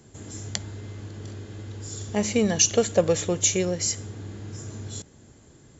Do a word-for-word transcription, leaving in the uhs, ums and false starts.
афина что с тобой случилось